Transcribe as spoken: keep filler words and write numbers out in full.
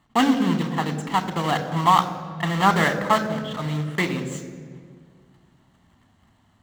One kingdom had its capital at Hamath, and another at Carchemish on the Euphrates.